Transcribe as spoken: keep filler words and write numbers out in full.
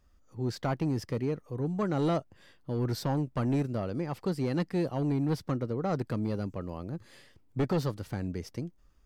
who is starting his career ரொம்ப நல்லா ஒரு சாங் பண்ணியிருந்தாலுமே அஃப்கோர்ஸ் எனக்கு அவங்க இன்வெஸ்ட் பண்ணுறதை விட அது கம்மியாக தான் பண்ணுவாங்க because of the fan base thing.